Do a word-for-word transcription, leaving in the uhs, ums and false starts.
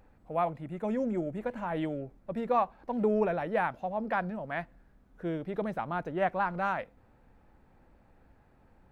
เพราะว่าบางทีพี่ก็ยุ่งอยู่พี่ก็ถ่ายอยู่แล้วพี่ก็ต้องดูหลายๆอย่างพร้อมๆกันนึกออกไหมคือพี่ก็ไม่สามารถจะแยกร่างได้